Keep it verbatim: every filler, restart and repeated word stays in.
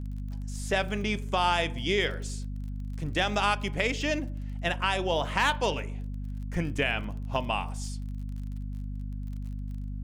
seventy-five years. Condemn the occupation, and I will happily condemn Hamas.